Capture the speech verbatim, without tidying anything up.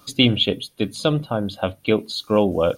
Steamships did sometimes have gilt scrollwork.